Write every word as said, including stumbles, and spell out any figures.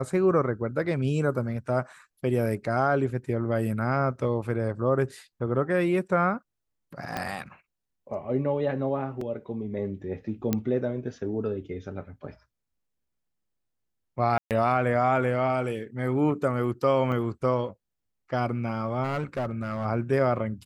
seguro. Recuerda que mira, también está Feria de Cali, Festival Vallenato, Feria de Flores. Yo creo que ahí está, bueno, Hoy no voy a, no vas a jugar con mi mente. Estoy completamente seguro de que esa es la respuesta. vale, vale, vale, vale. Me gusta, me gustó, me gustó. Carnaval, Carnaval de Barranquilla.